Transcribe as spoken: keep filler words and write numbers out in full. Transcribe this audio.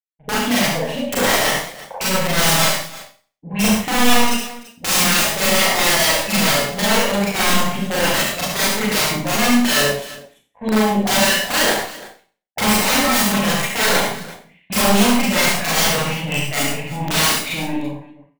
working in particular, is that we found that there are, you know, low-income people, especially in London, who are hurt. And everyone who is hurt, you know, we have to get our organization if we want to